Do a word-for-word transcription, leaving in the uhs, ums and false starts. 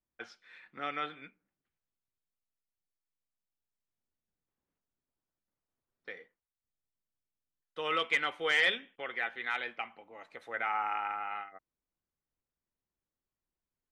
No, no, sí. Todo lo que no fue él, porque al final él tampoco es que fuera.